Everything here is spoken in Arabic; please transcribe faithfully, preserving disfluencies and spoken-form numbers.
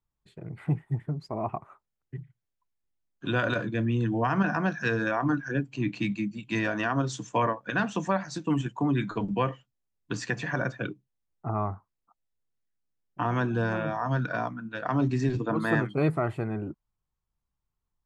يعني بصراحة. لا لا جميل، وعمل عمل آه، عمل حاجات كي كي جديد يعني. عمل السفارة، انا السفارة حسيته مش الكوميدي الجبار، بس كانت في حلقات حلوة. اه. عمل آه، عمل عمل عمل جزيرة بص انا غمام. شايف عشان ال...